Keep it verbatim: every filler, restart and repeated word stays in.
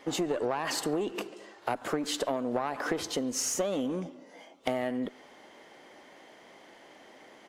told you that last week I preached on why Christians sing, and